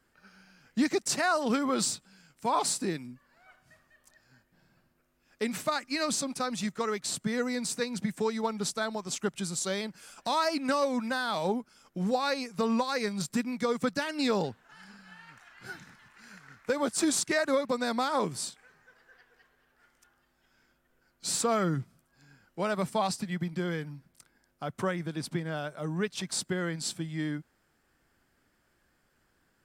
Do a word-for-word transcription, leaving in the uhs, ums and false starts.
You could tell who was fasting. In fact, you know, sometimes you've got to experience things before you understand what the scriptures are saying. I know now why the lions didn't go for Daniel. They were too scared to open their mouths. So, whatever fasting you've been doing, I pray that it's been a, a rich experience for you.